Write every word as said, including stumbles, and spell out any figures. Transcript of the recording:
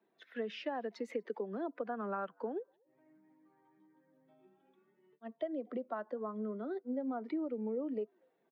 ஃப்ரெஷ்ஷாக அரைச்சி சேர்த்துக்கோங்க, அப்போ தான் நல்லாயிருக்கும். மட்டன் எப்படி பார்த்து வாங்கணுன்னா இந்த மாதிரி ஒரு முழு லெக்